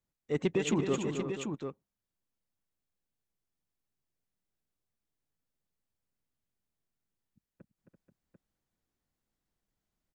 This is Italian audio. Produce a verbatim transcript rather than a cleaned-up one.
E ti è piaciuto? Ti è piaciuto?